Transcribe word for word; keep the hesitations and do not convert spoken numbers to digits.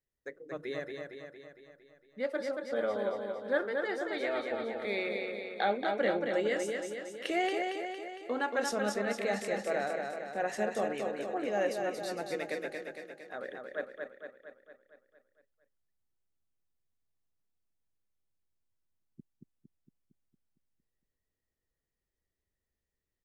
Tengo tiempo. Jefferson, pero realmente eso me lleva como que a una pregunta y es, ¿qué una persona tiene que hacer para, para ser tu amigo? ¿Qué cualidades una persona tiene que tener? A ver, a ver, a ver, a ver.